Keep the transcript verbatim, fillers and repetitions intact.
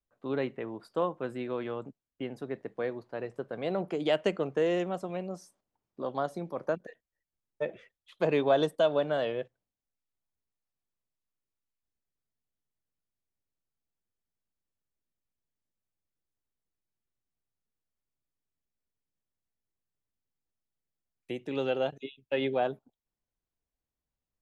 factura y te gustó, pues digo, yo pienso que te puede gustar esta también, aunque ya te conté más o menos lo más importante, pero igual está buena de ver. Títulos, ¿verdad? Sí, estoy igual.